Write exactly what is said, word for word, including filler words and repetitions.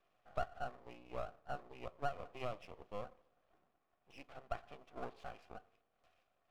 and the uh, and the railway, the A shuttle there, as you come back in towards Safeley.